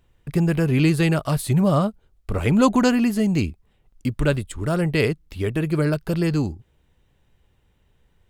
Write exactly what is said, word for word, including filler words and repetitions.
కిందట రిలీజైన ఆ సినిమా ప్రైమ్లో కూడా రిలీజైంది! ఇప్పుడది చూడాలంటే థియేటర్కి వెళ్లక్కర్లేదు.